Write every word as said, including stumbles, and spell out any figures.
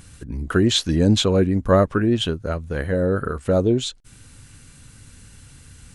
increase the insulating properties of the hair or feathers.